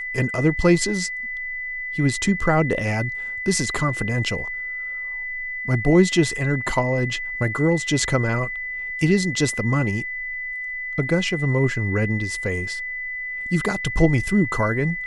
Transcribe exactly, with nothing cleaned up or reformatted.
in other places?" He was too proud to add, "This is confidential. My boys just entered college. My girls just come out. It isn't just the money." A gush of emotion reddened his face. "You've got to pull me through, Cargan.